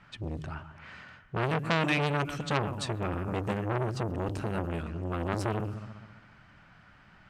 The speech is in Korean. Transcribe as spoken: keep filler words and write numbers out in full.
줍니다. 만약 그 은행이나 투자업체가 믿을 만하지 못하다면 많은 사람